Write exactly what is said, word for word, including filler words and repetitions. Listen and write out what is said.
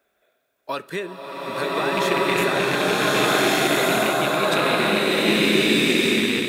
और फिर भगवान शिव के साथ